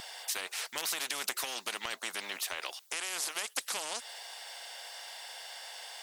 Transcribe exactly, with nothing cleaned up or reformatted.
Say, mostly to do with the cold, but it might be the new title. It is Make the Call.